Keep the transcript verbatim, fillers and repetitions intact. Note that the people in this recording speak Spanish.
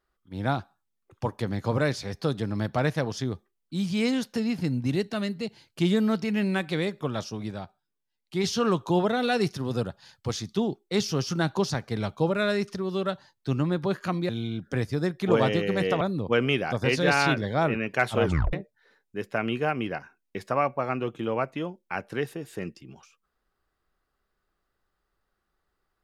Mira, ¿por qué me cobráis esto? Yo no me parece abusivo. Y ellos te dicen directamente que ellos no tienen nada que ver con la subida, que eso lo cobra la distribuidora. Pues si tú, eso es una cosa que la cobra la distribuidora, tú no me puedes cambiar el precio del kilovatio pues, que me está dando. Pues mira, entonces ella, es ilegal. En el caso de, este, de esta amiga, mira, estaba pagando el kilovatio a trece céntimos.